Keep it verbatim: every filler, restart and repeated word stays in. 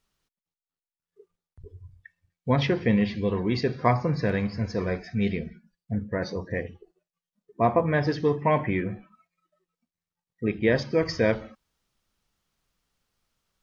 Once you're finished, go to Reset Custom Settings and select Medium, and press OK. Pop-up message will prompt you. Click Yes to accept,